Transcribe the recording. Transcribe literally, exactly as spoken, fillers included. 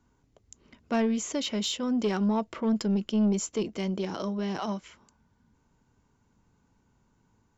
but research has shown they are more prone to making mistakes than they are aware of.